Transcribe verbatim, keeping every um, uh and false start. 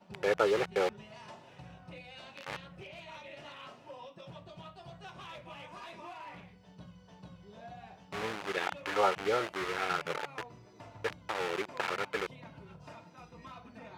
Epa, yo les quedo. Mira, lo había olvidado. Es favorita, ahora te lo